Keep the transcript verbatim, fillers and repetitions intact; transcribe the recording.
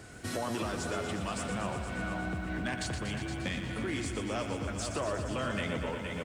Formulas that you must know. Next week, increase the level and start learning about